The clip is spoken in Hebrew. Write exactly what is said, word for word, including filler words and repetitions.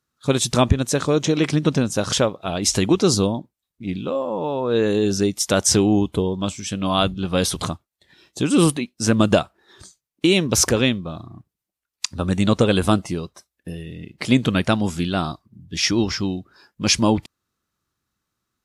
יכול להיות שטראמפ ינצח, יכול להיות שהילרי קלינטון תנצח. עכשיו, ההסתייגות הזו היא לא איזה הצטעצעות או משהו שנועד לבאס אותך. ההסתייגות הזאת זה מדע. אם בסקרים במדינות הרלוונטיות קלינטון הייתה מובילה בשיעור שהוא משמעותי